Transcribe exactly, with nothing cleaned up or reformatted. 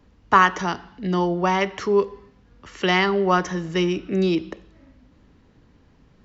but know when to flame what they need.